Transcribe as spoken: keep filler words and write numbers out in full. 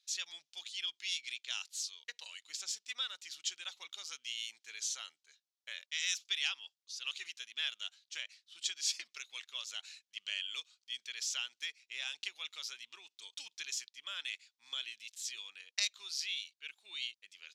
Siamo un pochino pigri, cazzo. E poi questa settimana ti succederà qualcosa di interessante. Eh, eh, speriamo, se no che vita di merda. Cioè, succede sempre qualcosa di bello, di interessante e anche qualcosa di brutto. Tutte le settimane, maledizione. È così, per cui è divertente.